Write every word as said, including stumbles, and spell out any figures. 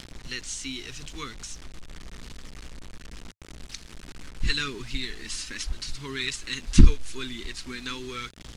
Let's see if it works. Hello, here is Fastman Tutorials, and hopefully it will now work.